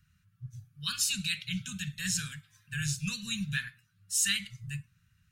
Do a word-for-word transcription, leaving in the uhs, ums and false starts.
Once you get into the desert, there is no going back, said the